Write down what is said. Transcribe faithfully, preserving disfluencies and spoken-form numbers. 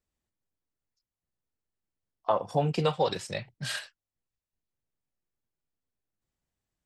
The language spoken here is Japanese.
あ、本気の方ですね。